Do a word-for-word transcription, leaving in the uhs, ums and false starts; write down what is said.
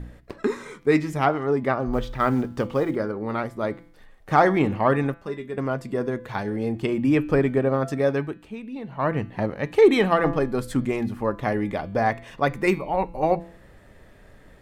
they just haven't really gotten much time to, to play together. When I like Kyrie and Harden have played a good amount together. Kyrie and K D have played a good amount together, but K D and Harden haven't. K D and Harden played those two games before Kyrie got back. Like they've all all